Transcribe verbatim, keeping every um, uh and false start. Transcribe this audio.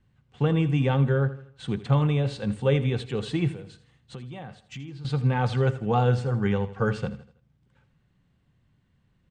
Pliny the Younger, Suetonius, and Flavius Josephus. So yes, Jesus of Nazareth was a real person.